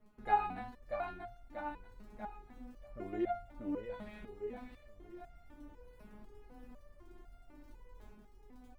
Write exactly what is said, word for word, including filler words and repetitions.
การนะการนะการนะการนะรู้หรือยังรู้หรือยังรู้หรือยัง